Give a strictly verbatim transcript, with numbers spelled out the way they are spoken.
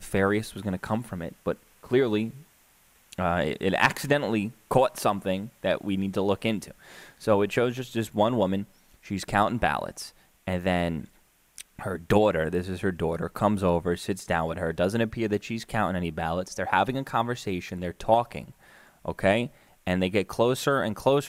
nefarious was going to come from it. But clearly, uh, it, it accidentally caught something that we need to look into. So it shows just this one woman. She's counting ballots. And then her daughter, this is her daughter, comes over, sits down with her. It doesn't appear that she's counting any ballots. They're having a conversation. They're talking, okay? And they get closer and closer